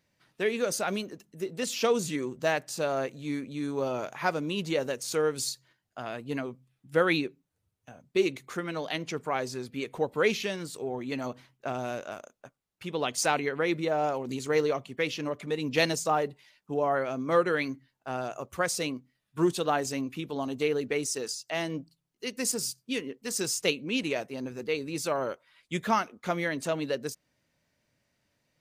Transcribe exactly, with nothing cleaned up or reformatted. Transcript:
There you go. So, I mean, th this shows you that uh, you you uh, have a media that serves, uh, you know, very uh, big criminal enterprises, be it corporations or, you know, uh, uh, people like Saudi Arabia or the Israeli occupation, or committing genocide, who are uh, murdering, uh, oppressing, brutalizing people on a daily basis. And it, this is you know, this is state media at the end of the day. These are, you can't come here and tell me that this